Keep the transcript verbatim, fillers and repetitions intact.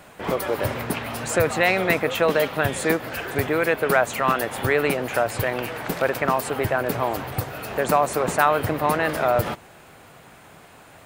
cook with it. So today I'm going to make a chilled eggplant soup. We do it at the restaurant. It's really interesting, but it can also be done at home. There's also a salad component of